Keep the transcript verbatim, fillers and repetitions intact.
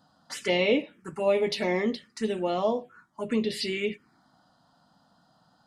Next day, the boy returned to the well, hoping to see